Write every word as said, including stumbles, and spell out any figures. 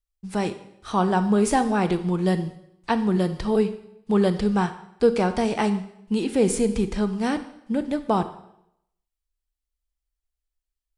Vậy, khó lắm mới ra ngoài được một lần, ăn một lần thôi, một lần thôi mà. Tôi kéo tay anh, nghĩ về xiên thịt thơm ngát, nuốt nước bọt.